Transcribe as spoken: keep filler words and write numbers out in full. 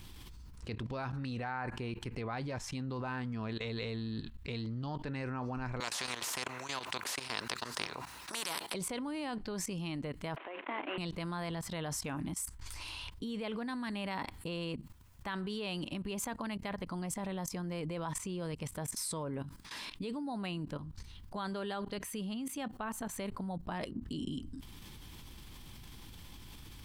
que tú puedas mirar, que, que te vaya haciendo daño, el, el, el, el no tener una buena relación, el ser muy autoexigente contigo? Mira, el ser muy autoexigente te afecta en el tema de las relaciones y de alguna manera eh, también empieza a conectarte con esa relación de, de vacío, de que estás solo. Llega un momento cuando la autoexigencia pasa a ser como... Pa- y,